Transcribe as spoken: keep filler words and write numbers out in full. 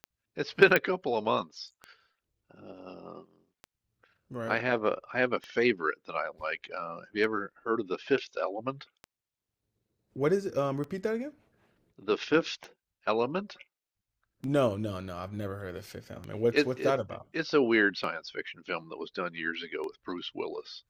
It's been a couple of months. Uh, right. I have a I have a favorite that I like. Uh, have you ever heard of The Fifth Element? What is it? Um, repeat that again. The Fifth Element? No, no, no. I've never heard of The Fifth Element. What's it, what's it, that about? It's a weird science fiction film that was done years ago with Bruce Willis.